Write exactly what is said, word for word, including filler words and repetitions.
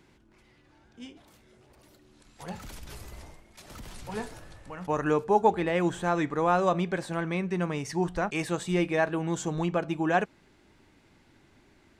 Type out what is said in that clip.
Y... Hola. Hola. Bueno, por lo poco que la he usado y probado, a mí personalmente no me disgusta. Eso sí, hay que darle un uso muy particular.